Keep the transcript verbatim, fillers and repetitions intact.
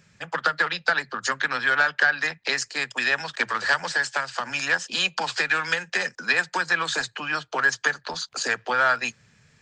Importante ahorita la instrucción que nos dio el alcalde es que cuidemos, que protejamos a estas familias y posteriormente, después de los estudios por expertos, se pueda dictar